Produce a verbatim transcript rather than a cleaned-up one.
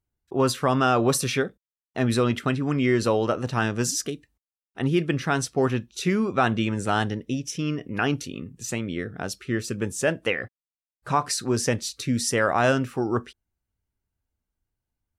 was from uh, Worcestershire, and he was only twenty-one years old at the time of his escape. And he had been transported to Van Diemen's Land in eighteen nineteen, the same year as Pierce had been sent there. Cox was sent to Sayre Island for repeat.